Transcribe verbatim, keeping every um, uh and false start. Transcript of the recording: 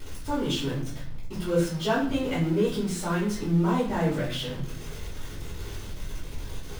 astonishment. It was jumping and making signs in my direction.